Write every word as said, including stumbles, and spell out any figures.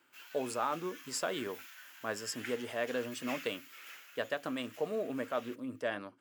ousado e saiu. Mas, assim, via de regra, a gente não tem. E até também, como o mercado interno